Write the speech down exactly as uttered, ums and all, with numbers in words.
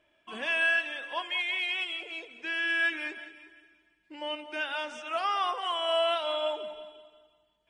امید مانده از راه